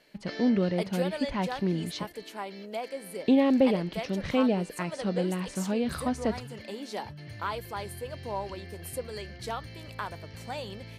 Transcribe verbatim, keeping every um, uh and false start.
اون دوره تاریخی تکمیل میشه. اینم بگم که چون خیلی از عکس‌ها به لحظه های خاص